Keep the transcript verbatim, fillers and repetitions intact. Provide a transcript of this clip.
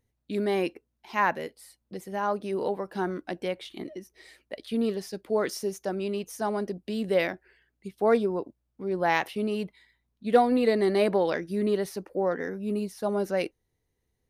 you make habits. This is how you overcome addiction, is that you need a support system. You need someone to be there before you relapse. You need, you don't need an enabler. You need a supporter. You need someone's like,